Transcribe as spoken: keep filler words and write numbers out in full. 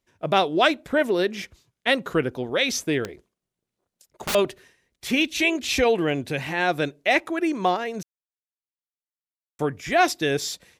about white privilege and critical race theory. Quote, teaching children to have an equity mindset for justice